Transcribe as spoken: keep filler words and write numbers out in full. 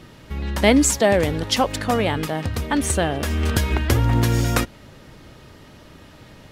Then stir in the chopped coriander and serve.